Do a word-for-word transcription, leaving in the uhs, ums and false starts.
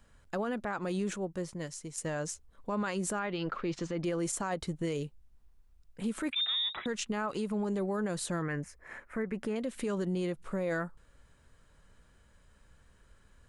I went about my usual business, he says, while my anxiety increased as I daily sighed to thee. He frequented church now even when there were no sermons, for he began to feel the need of prayer.